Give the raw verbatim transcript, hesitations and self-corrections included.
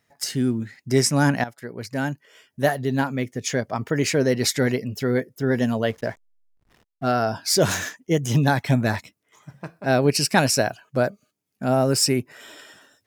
to Disneyland after it was done. That did not make the trip. I'm pretty sure they destroyed it and threw it threw it in a lake there. Uh, so it did not come back, uh, which is kind of sad. But uh, let's see.